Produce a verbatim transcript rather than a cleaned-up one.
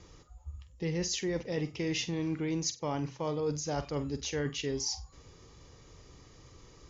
The history of education in Greenspan followed that of the churches.